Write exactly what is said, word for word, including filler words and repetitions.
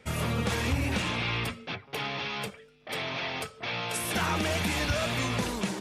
Stop making up